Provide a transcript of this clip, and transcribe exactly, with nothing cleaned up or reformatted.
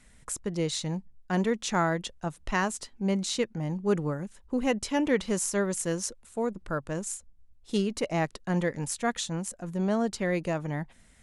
expedition under charge of past midshipman Woodworth, who had tendered his services for the purpose, he to act under instructions of the military governor